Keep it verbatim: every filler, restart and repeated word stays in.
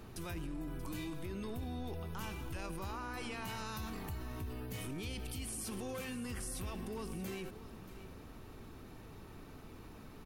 Твою глубину отдавая, в ней птиц вольных, свободный